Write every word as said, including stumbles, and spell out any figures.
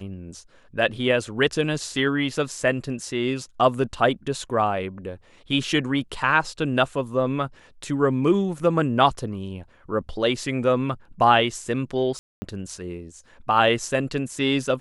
that he has written a series of sentences of the type described. He should recast enough of them to remove the monotony, replacing them by simple sentences, by sentences of